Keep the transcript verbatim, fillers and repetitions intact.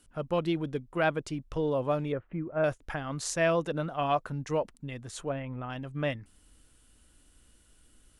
Her body, with the gravity pull of only a few earth pounds, sailed in an arc and dropped near the swaying line of men.